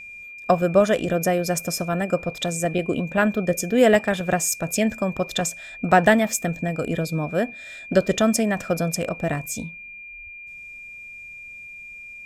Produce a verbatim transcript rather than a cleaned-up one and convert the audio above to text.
O wyborze i rodzaju zastosowanego podczas zabiegu implantu decyduje lekarz wraz z pacjentką podczas badania wstępnego i rozmowy dotyczącej nadchodzącej operacji.